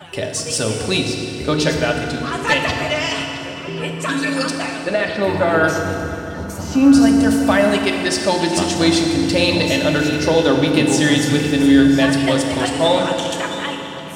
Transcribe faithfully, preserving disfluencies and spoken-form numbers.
So please, go check it out. They do the National Guard seems like they're finally getting this COVID situation contained and under control. Their weekend series with the New York Mets was postponed.